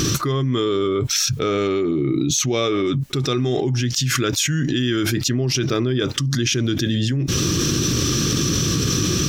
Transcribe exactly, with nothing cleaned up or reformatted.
comme euh, euh, soit euh, totalement objectif là-dessus et euh, effectivement jette un œil à toutes les chaînes de télévision.